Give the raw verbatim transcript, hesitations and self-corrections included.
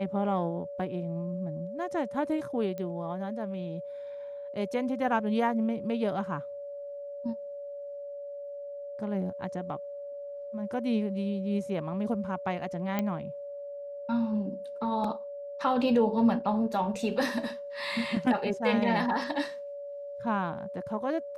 เพราะเราไปเองเหมือนน่าจะเท่าที่คุยดูอะน่าจะมีเอเจนต์ที่ได้รับอนุญาตไม่ไม่เยอะอะค่ะอืมก็เลยอาจจะแบบมันก็ดีดีดีเสียมั้งมีคนพาไปอาจจะง่ายหน่อย อืมก็เท่าที่ดูก็เหมือนต้องจองทริปกับเอเจใช่นต์เนี่ยแหละค่ะค่ะแต่เขาก็จะ